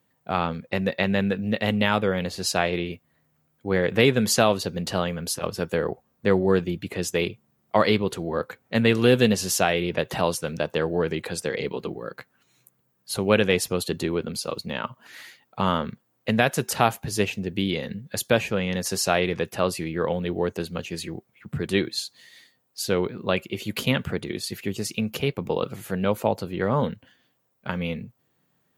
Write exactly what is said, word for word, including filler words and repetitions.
Um, and and then the, and now they're in a society where they themselves have been telling themselves that they're they're worthy because they are able to work, and they live in a society that tells them that they're worthy because they're able to work. So what are they supposed to do with themselves now? Um, and that's a tough position to be in, especially in a society that tells you you're only worth as much as you, you produce. So like, if you can't produce, if you're just incapable of it for no fault of your own, I mean,